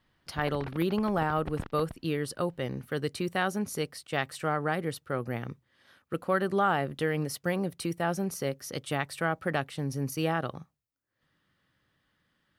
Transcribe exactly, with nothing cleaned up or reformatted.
titled Reading Aloud with Both Ears Open for the two thousand six Jack Straw Writers Program, recorded live during the spring of two thousand six at Jack Straw Productions in Seattle.